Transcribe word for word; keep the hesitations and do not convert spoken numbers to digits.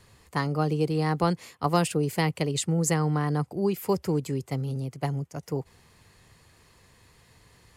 Galériában a Varsói Felkelés Múzeumának új fotógyűjteményét bemutató